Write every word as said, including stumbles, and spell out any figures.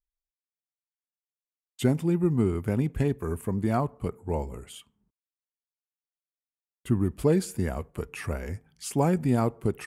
Gently remove any paper from the output rollers. To replace the output tray, slide the output